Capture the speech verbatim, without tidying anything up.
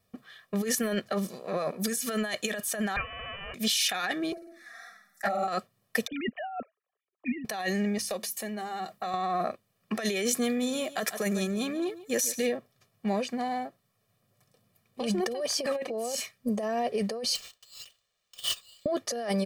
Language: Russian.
вызвано, вызвано иррациональными вещами, какими-то ментальными, собственно, болезнями, отклонениями, если можно, можно и до сих говорить. Пор, да, и до сих пор они